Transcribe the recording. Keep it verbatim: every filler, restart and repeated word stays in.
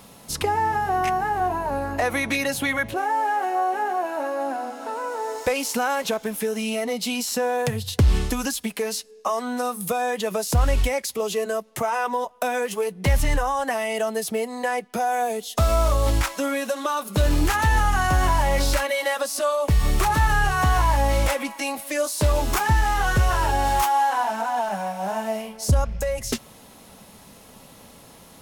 Sky, every beat as we reply. Bassline dropping, feel the energy surge through the speakers, on the verge of a sonic explosion, a primal urge. We're dancing all night on this midnight purge. Oh, the rhythm of the night, shining ever so bright. Everything feels so right. Sub bass,